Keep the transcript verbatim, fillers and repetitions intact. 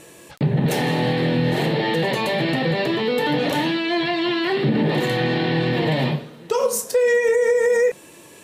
Dusty!